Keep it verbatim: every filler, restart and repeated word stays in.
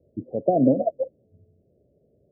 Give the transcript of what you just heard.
可干呢？